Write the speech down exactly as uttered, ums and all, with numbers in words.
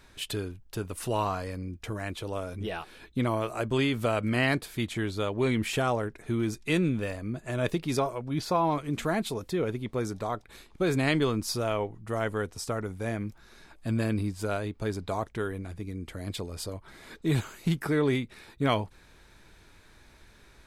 to to The Fly and Tarantula. And, yeah. You know, I believe uh, Mant features uh, William Schallert, who is in them. And I think he's we saw in Tarantula, too. I think he plays a doctor. He plays an ambulance uh, driver at the start of them. And then he's uh, he plays a doctor in, I think, in Tarantula. So, you know, he clearly, you know,